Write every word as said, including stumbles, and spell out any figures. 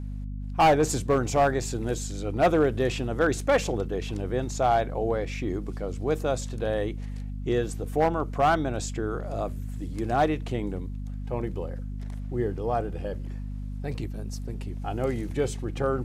Hi, this is Burns Hargis, and this is another edition, a very special edition of Inside O S U, because with us today is the former Prime Minister of the United Kingdom, Tony Blair. We are delighted to have you. Thank you, Vince. Thank you. I know you've just returned